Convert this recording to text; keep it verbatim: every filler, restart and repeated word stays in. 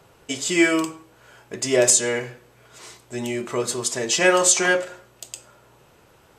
E Q, a de-esser, the new Pro Tools ten channel strip,